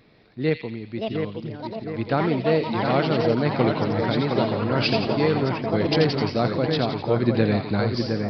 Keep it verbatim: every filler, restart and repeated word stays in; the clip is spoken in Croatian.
Lijepo mi je biti ovdje. Vitamin D je važan za nekoliko mehanizama u našem tijelu koje često zahvaća kovid devetnaest.